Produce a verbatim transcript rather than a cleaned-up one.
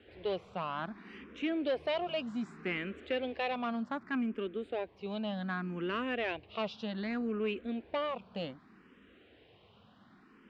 dosar, ci în dosarul existent, cel în care am anunțat că am introdus o acțiune în anularea H C L-ului în parte